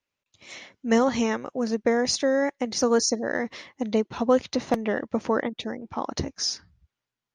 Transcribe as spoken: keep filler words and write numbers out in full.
Milham was a barrister and solicitor and a public defender before entering politics.